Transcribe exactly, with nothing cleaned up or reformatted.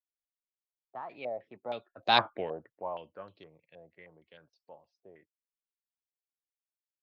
That year, he broke a backboard while dunking in a game against Ball State.